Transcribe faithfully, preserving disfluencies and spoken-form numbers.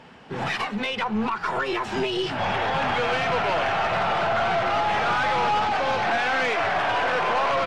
have made a mockery of me. Unbelievable.